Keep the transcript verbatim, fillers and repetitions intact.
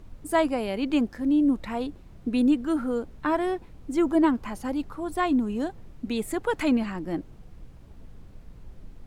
जायगायारि देंखोनि नुथाय, बेनि गोहो आरो जिउगोनां थासारिखौ जाय नुयो बेसो फोथायनो हागोन।